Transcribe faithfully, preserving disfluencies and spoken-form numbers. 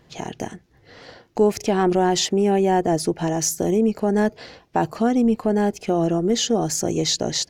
کردن. گفت که همراهش می آید، از او پرستاری می کند و کاری می کند که آرامش و آسایش داشته